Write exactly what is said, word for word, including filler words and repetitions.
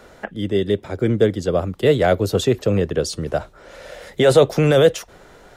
이데일리 박은별 기자와 함께 야구 소식 정리해드렸습니다. 이어서 국내외 축구